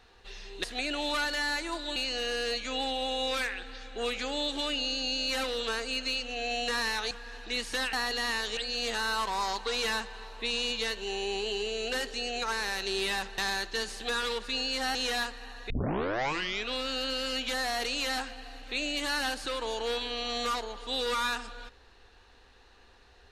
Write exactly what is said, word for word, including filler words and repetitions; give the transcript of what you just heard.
يسمن ولا يغني الجوع وجوه يومئذ ناعمة لسعى غيها راضية في جنة عالية لا تسمع فيها عين جارية فيها سرر مرفوعة